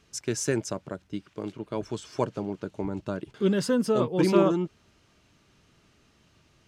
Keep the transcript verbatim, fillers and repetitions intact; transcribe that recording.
esența, practic, pentru că au fost foarte multe comentarii. În esență, în primul o să... rând,